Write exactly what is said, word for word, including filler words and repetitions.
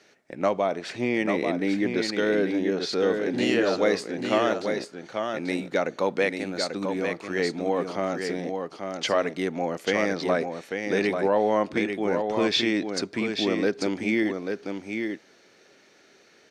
and nobody's hearing nobody's it, and then you're discouraging and yourself, and then you're wasting content, wasting content, and then you got to go back in the studio and create more content, more content, try to get more fans, like let it grow on people and push it to people and let them hear it, and let them hear it.